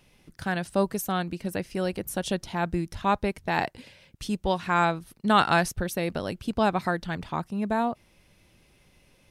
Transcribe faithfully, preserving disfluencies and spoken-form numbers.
kind of focus on, because I feel like it's such a taboo topic that people have, not us per se, but like people have a hard time talking about.